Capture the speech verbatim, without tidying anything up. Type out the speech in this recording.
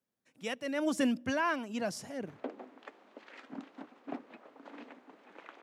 que ya tenemos en plan ir a hacer.